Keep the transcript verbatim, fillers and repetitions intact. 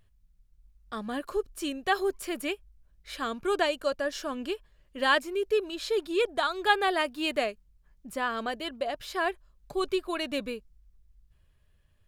আমার খুব চিন্তা হচ্ছে যে সাম্প্রদায়িকতার সঙ্গে রাজনীতি মিশে গিয়ে দাঙ্গা না লাগিয়ে দেয়, যা আমাদের ব্যবসার ক্ষতি করে দেবে।